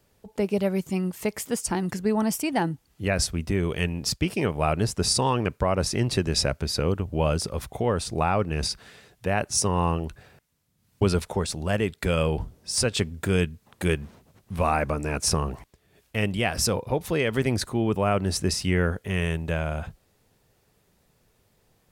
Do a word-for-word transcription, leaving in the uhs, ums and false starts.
Hope they get everything fixed this time because we want to see them. Yes, we do. And speaking of Loudness, the song that brought us into this episode was, of course, Loudness. That song was, of course, Let It Go. Such a good, good vibe on that song. And yeah, so hopefully everything's cool with Loudness this year. And uh,